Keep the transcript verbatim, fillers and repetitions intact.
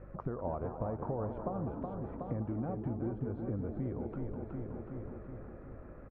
Their audit by correspondence and do not do business in the field.